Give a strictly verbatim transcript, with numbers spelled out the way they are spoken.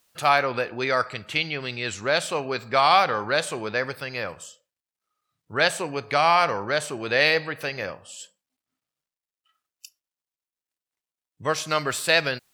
The title that we are continuing is Wrestle with God or Wrestle with Everything Else. Wrestle with God or wrestle with everything else. Verse number seven